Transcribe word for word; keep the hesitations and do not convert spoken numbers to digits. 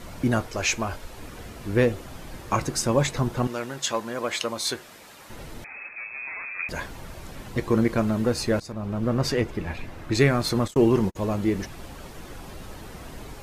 inatlaşma ve artık savaş tamtamlarının çalmaya başlaması ekonomik anlamda, siyasal anlamda nasıl etkiler? Bize yansıması olur mu falan diye düşünüyorum.